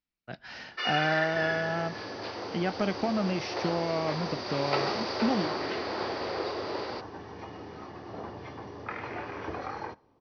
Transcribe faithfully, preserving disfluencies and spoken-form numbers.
Е, я переконаний, що, ну, тобто, ну